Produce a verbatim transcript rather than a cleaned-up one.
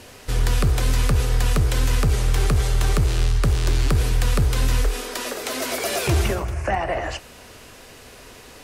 Get your fat ass